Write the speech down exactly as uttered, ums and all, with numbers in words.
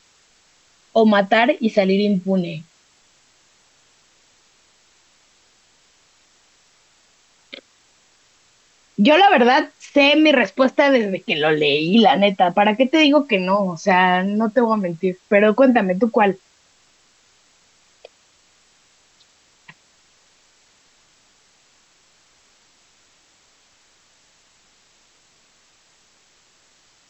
O matar y salir impune. Yo la verdad sé mi respuesta desde que lo leí, la neta. ¿Para qué te digo que no? O sea, no te voy a mentir. Pero cuéntame, ¿tú cuál?